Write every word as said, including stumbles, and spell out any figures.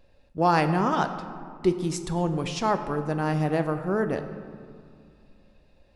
"Why not?" Dickie's tone was sharper than I had ever heard it.